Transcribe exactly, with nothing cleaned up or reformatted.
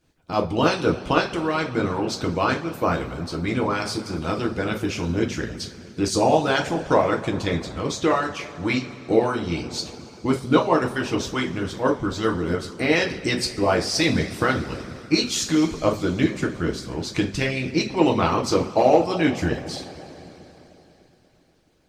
A blend of plant-derived minerals combined with vitamins, amino acids, and other beneficial nutrients. This all-natural product contains no starch, wheat, or yeast, with no artificial sweeteners or preservatives, and it's glycemic friendly. Each scoop of the NutriCrystals contain equal amounts of all the nutrients.